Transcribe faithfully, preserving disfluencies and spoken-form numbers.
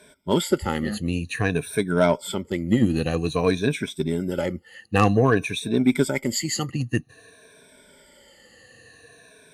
Most of the time, yeah. it's me trying to figure out something new that I was always interested in that I'm now more interested in because I can see somebody that